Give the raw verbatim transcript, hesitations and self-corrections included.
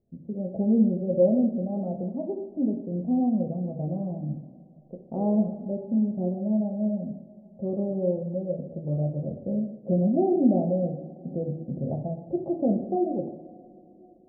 지금 고민이 이게 너는 그나마 좀 하고 싶은 게 지금 상황이 이런 거잖아. 아, 내 친구 다른 하나는 결혼을 그 뭐라 그러지? 걔는 헤어진 다음에 이게, 이게 약간 스토커처럼 시달리고